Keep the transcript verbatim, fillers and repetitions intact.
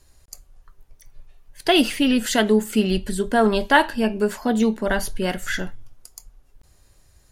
"W tej chwili wszedł Filip zupełnie tak, jakby wchodził po raz pierwszy."